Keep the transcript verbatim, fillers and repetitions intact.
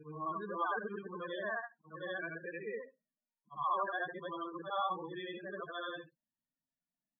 இவங்க வந்து இந்த வாரத்திற்குடைய முறையாக நடக்கிறது மாவட்ட ஆட்சியர் முதலீடு